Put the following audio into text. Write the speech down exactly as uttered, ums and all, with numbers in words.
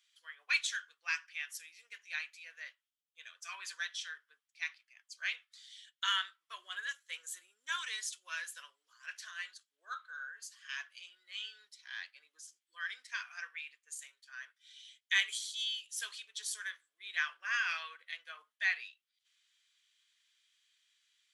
was wearing a white shirt with black pants, so he didn't get the idea that, you know, it's always a red shirt with khaki pants, right? Um, but one of the things that he noticed was that a lot of times workers had a name tag, and he was learning to, how to read at the same time. And he, so he would just sort of read out loud and go, Betty.